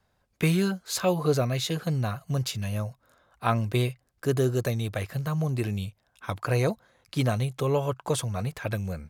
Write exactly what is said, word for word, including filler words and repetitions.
बेयो साव होजानायसो होन्ना मोनथिनायाव आं बे गोदो-गोदायनि बायखोन्दा मन्दिरनि हाबग्रायाव गिनानै दलद गसंनानै थादोंमोन।